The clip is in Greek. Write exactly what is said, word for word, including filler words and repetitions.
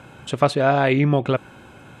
σε φάση «Α, είμαι ο κλα...»